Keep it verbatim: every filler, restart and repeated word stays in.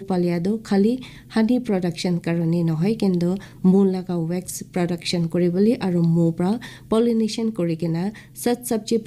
পালিয়াদো খালি হানি প্ৰডাকশন কাৰণে নহয় কিন্তু মূলাকা wax production কৰিবলৈ আৰু মোপৰা pollination কৰি কিনা সত সবজি